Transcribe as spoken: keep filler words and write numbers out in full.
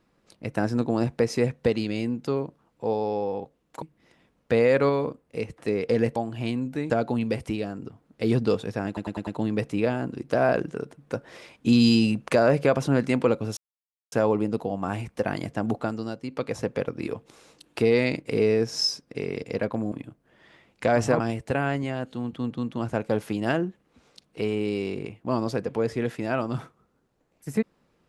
Están haciendo como una especie de experimento o pero este, él estaba con gente, estaba como investigando. Ellos dos estaban como, como- como investigando y tal, ta, ta, ta. Y cada vez que va pasando el tiempo, la cosa se va volviendo como más extraña. Están buscando una tipa que se perdió, que es, eh, era como mío. Cada vez se va Ajá. más extraña, tum, tum, tum, tum, hasta que al final, eh, bueno, no sé, ¿te puedo decir el final o no? Sí, sí.